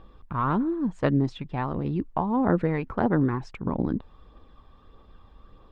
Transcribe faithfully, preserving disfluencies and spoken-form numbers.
"Ah," said Mister Galloway, "you are very clever, Master Roland."